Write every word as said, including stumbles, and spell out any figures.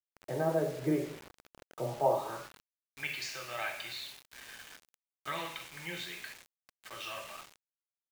another great composer, Mikis Theodorakis, wrote music for Zorba.